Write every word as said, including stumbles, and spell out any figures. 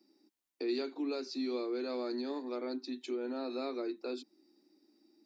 Eiakulazioa bera baino garrantzitsuena da gaitasun hori.